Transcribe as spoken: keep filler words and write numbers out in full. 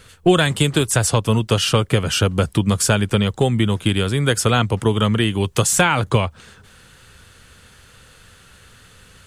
Óránként ötszázhatvan utassal kevesebbet tudnak szállítani a kombinok, írja az Index. A lámpaprogram régóta szálka.